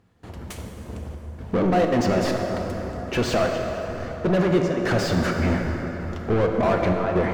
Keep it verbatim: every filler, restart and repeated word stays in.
Run by it less. Just start. But never get accustomed from here. Or Mark either.